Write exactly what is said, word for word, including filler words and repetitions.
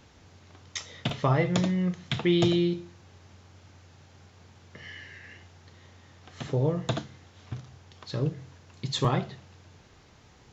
five and three, four, so it's right.